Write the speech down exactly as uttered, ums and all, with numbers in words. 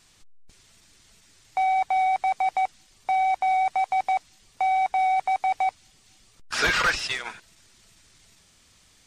Цифра семь.